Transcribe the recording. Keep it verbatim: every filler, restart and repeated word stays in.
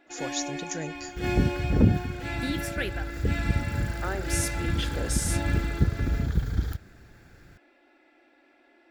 Force them to drink. Eve's Reaper. I'm speechless.